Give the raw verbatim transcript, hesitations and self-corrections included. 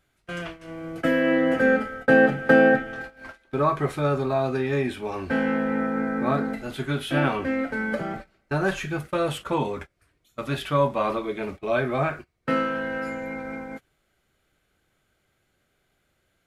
But I prefer the lower the E's one. Right, that's a good sound. Now that's your first chord of this twelve bar that we're going to play, right?